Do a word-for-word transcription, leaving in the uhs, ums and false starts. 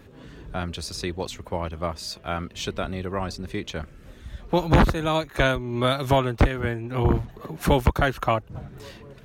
um, just to see what's required of us, um, should that need arise in the future. What, what's it like um, uh, volunteering or for the Coast Guard?